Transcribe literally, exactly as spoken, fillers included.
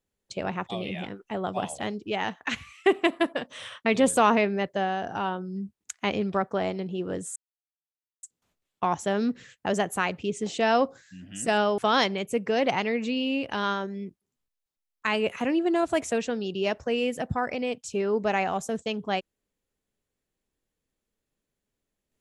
too. I have to oh, meet yeah. him. I love oh. West End. Yeah. I just saw him at the, um, at, in Brooklyn, and he was awesome. That was that Side Pieces show. Mm-hmm. So fun. It's a good energy. Um, I, I don't even know if like social media plays a part in it too, but I also think like